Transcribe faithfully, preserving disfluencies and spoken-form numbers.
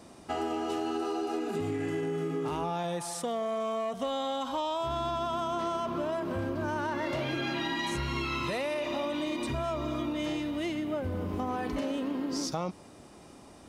I saw the harbor lights. They only told me we were parting. Some